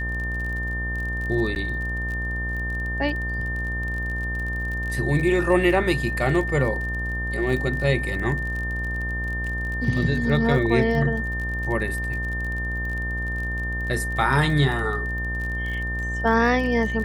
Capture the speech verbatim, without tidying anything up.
Uy. Ay. Según yo el ron era mexicano, pero ya me doy cuenta de que no. Entonces creo no que me voy por, por este. España. España, cien